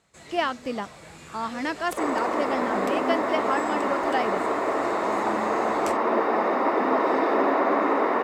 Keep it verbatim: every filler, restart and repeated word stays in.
ಆಗ್ತಿಲ್ಲ. ಆ ಹಣಕಾಸಿನ್ ದಾಖಲೆಗಳ್ನ ಬೇಕಂತ್ಲೇ ಹಾಳ್ ಮಾಡಿರೋ ಥರ ಇದೆ.